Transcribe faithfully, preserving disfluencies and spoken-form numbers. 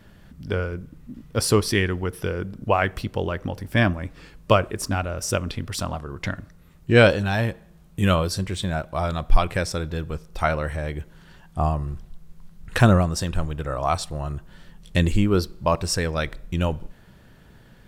the associated with the why people like multifamily, but it's not a seventeen percent levered return. Yeah. And I, you know, it's interesting that on a podcast that I did with Tyler Haig, um, kind of around the same time we did our last one, and he was about to say, like, you know,